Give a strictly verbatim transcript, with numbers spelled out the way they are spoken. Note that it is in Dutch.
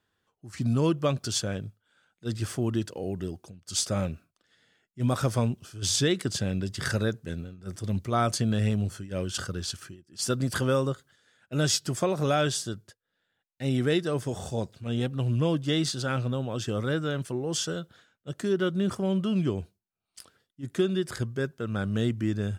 hoef je nooit bang te zijn dat je voor dit oordeel komt te staan. Je mag ervan verzekerd zijn dat je gered bent en dat er een plaats in de hemel voor jou is gereserveerd. Is dat niet geweldig? En als je toevallig luistert en je weet over God, maar je hebt nog nooit Jezus aangenomen als je redder en verlosser, dan kun je dat nu gewoon doen, joh. Je kunt dit gebed met mij meebidden